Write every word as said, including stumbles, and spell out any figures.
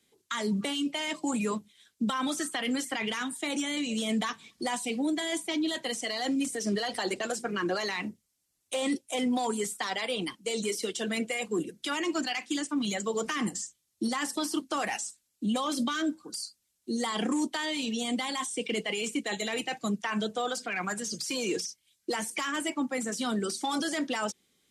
al veinte de julio vamos a estar en nuestra gran feria de vivienda, la segunda de este año y la tercera de la administración del alcalde Carlos Fernando Galán, en el Movistar Arena, del dieciocho al veinte de julio. ¿Qué van a encontrar aquí las familias bogotanas? Las constructoras, los bancos, la ruta de vivienda de la Secretaría Distrital del Hábitat contando todos los programas de subsidios, las cajas de compensación, los fondos de empleados.